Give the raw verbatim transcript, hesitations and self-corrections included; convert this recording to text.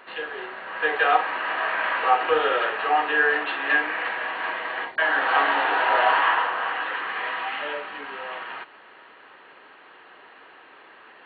Chevy pickup. So I put a John Deere engine in. And come with the truck.